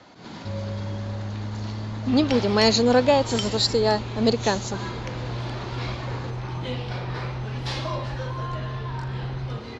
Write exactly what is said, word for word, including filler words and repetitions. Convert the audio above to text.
Не будем, моя жена ругается за то, что я американцев.